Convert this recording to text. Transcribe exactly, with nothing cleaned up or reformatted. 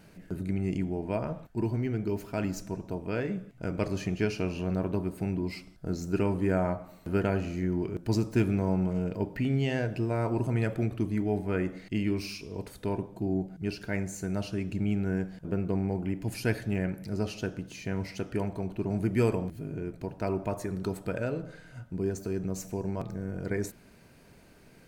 w gminie Iłowa. Uruchomimy go w hali sportowej. Bardzo się cieszę, że Narodowy Fundusz Zdrowia wyraził pozytywną opinię dla uruchomienia punktu w Iłowej i już od wtorku mieszkańcy naszej gminy będą mogli powszechnie zaszczepić się szczepionką, którą wybiorą w portalu pacjent kropka gov kropka pe el, bo jest to jedna z form rejestracji.